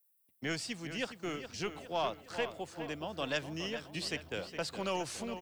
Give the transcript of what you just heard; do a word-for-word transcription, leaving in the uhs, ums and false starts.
mais aussi vous dire que je crois très profondément dans l'avenir du secteur. Parce qu'on a au fond